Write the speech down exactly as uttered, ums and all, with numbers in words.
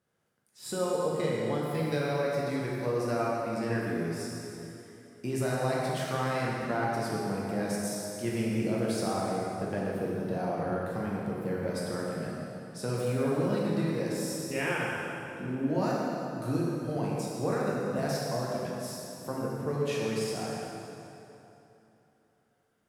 So, okay, one thing that I like to do to close out these interviews is I like to try and practice with my guests giving the other side the benefit of the doubt or coming up with their best argument. So if you're willing to do this, yeah, what good points, what are the best arguments from the pro-choice side?